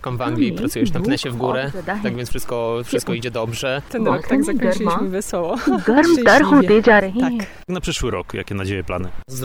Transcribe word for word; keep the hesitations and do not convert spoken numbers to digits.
W Anglii pracujesz na pnesie w górę, tak więc wszystko, wszystko idzie dobrze. Ten rok tak zakończyliśmy wesoło. Tak. Na przyszły rok, jakie nadzieje, plany?